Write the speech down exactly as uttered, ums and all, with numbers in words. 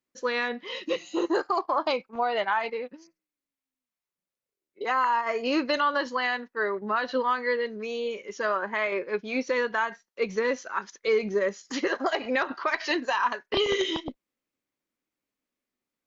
land like more than I do. Yeah, you've been on this land for much longer than me. So, hey, if you say that that exists, I- it exists. Like, no questions asked.